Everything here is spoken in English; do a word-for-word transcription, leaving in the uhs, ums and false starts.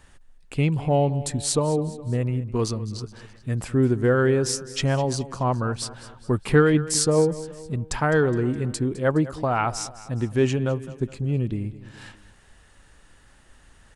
came home to so many bosoms, and through the various channels of commerce were carried so entirely into every class and division of the community,